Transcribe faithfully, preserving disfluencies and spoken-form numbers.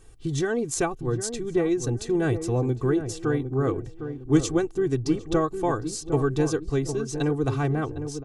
He journeyed southwards two days and two nights along the great straight road, which went through the deep dark forest, over desert places, and over the high mountains.